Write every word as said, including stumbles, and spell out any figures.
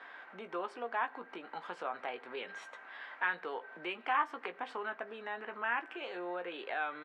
de dos lugares que tem uma gezondheid winst. Então, em caso que a pessoa também não remarque, eu um,